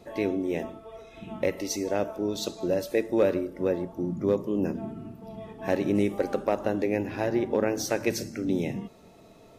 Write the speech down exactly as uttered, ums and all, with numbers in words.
The Union, edisi Rabu sebelas Februari dua ribu dua puluh enam. Hari ini bertepatan dengan Hari Orang Sakit Sedunia.